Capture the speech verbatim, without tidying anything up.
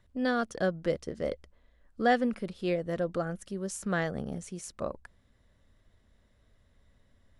Not a bit of it. Levin could hear that Oblonsky was smiling as he spoke.